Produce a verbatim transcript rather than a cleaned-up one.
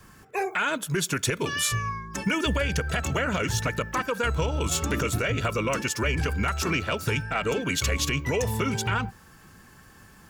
And Mister Tibbles know the way to Pet Warehouse like the back of their paws, because they have the largest range of naturally healthy and always tasty raw foods and